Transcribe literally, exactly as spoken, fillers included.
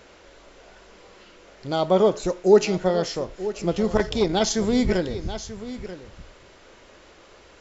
Наоборот, все очень Наоборот, хорошо. Очень Смотрю хорошо. хоккей. Наши выиграли. Наши выиграли.